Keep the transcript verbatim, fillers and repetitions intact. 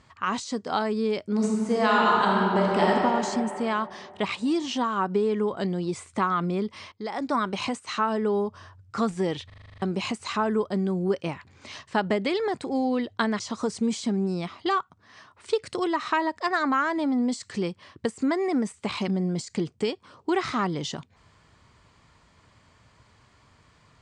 عشر دقايق، نُص ساعة، أم بركي أربعة وعشرين ساعة، رح يرجع عباله إنه يستعمل لإنه عم بحس حاله قذر، عم بحس حاله إنه وقع. فبدل ما تقول أنا شخص مش منيح، لأ، فيك تقول لحالك أنا عم عاني من مشكلة بس مني مستحي من مشكلتي ورح أعالجها.